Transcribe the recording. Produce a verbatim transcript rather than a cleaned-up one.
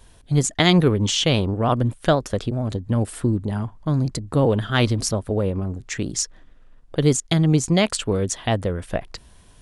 In his anger and shame, Robin felt that he wanted no food now, only to go and hide himself away among the trees. But his enemy's next words had their effect.